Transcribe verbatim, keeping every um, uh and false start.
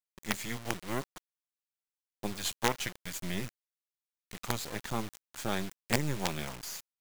if you would work on this project with me, because I can't find anyone else